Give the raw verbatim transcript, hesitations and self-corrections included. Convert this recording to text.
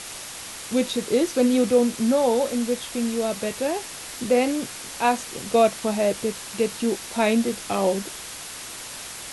which it is, when you don't know in which thing you are better, then ask God for help, that, that you find it out.